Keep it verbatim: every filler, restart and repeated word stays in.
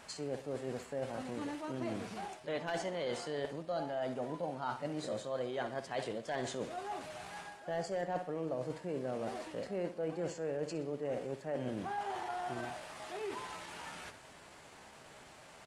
七月做这个飞滑动作，嗯，对，他现在也是不断的游动哈，跟你所说的一样，他采取的战术。但是现在他不能老是退，你知道吧？对，退到一定时候也要进入对，有菜的。嗯。嗯